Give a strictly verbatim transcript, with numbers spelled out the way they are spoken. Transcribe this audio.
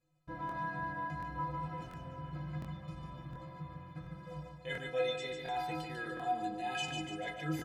Everybody, Jay Pathak here. I'm the National Director